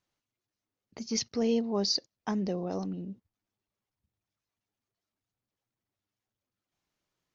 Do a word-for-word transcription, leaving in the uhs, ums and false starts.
The display was underwhelming.